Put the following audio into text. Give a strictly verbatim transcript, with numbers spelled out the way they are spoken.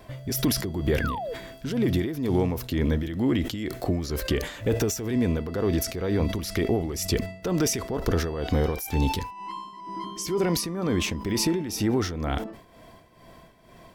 из Тульской губернии. Жили в деревне Ломовки на берегу реки Кузовки. Это современный Богородицкий район Тульской области. Там до сих пор проживают мои родственники. С Федором Семеновичем переселились его жена.